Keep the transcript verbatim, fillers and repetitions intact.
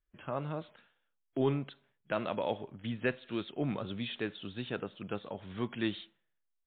getan hast und dann aber auch, wie setzt du es um? Also wie stellst du sicher, dass du das auch wirklich